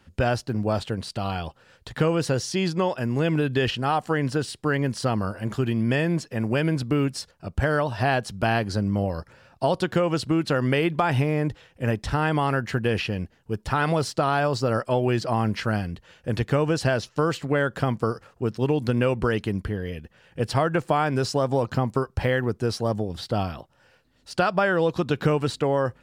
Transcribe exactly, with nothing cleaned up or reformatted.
best in Western style. Tecovas has seasonal and limited edition offerings this spring and summer, including men's and women's boots, apparel, hats, bags, and more. All Tecovas boots are made by hand in a time-honored tradition with timeless styles that are always on trend. And Tecovas has first wear comfort with little to no break-in period. It's hard to find this level of comfort paired with this level of style. Stop by your local Tecovas store